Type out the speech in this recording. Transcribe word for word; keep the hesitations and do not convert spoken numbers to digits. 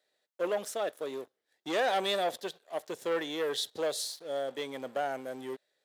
alongside for you? Yeah, I mean, after after thirty years plus uh, being in a band, and you